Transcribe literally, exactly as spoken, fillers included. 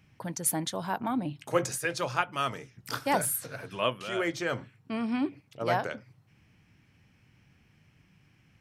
Quintessential hot mommy. Quintessential hot mommy. Yes. I'd love that. Q H M. Mm-hmm. I like yep. that.